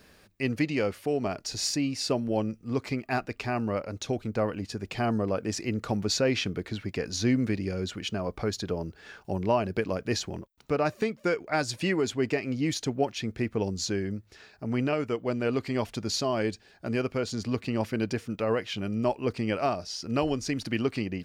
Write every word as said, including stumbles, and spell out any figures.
in video format, to see someone looking at the camera and talking directly to the camera like this in conversation, because we get Zoom videos which now are posted on online, a bit like this one. But I think that as viewers, we're getting used to watching people on Zoom, and we know that when they're looking off to the side and the other person is looking off in a different direction and not looking at us, and no one seems to be looking at each